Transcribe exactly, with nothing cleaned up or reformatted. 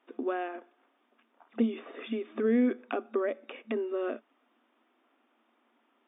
where you, she threw a brick in the